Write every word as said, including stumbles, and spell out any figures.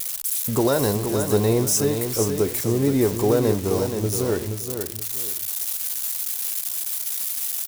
Glennon is the namesake of the community of Glennonville, Missouri.